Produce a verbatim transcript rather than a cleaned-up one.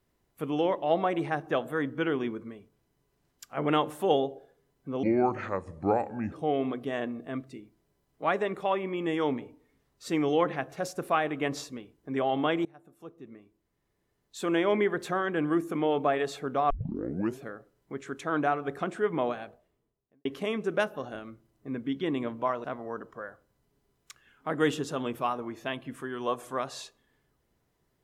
For the Lord Almighty hath dealt very bitterly with me. I went out full, and the Lord hath brought me home again empty. Why then call ye me Naomi, seeing the Lord hath testified against me, and the Almighty hath afflicted me? So Naomi returned, and Ruth the Moabitess, her daughter, with her, which returned out of the country of Moab. And they came to Bethlehem in the beginning of barley. Have a word of prayer. Our gracious Heavenly Father, we thank you for your love for us.